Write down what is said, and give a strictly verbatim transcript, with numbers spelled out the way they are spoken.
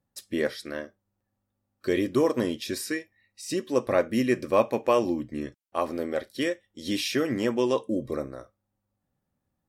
спешная. Коридорные часы сипло пробили два пополудни, а в номерке еще не было убрано.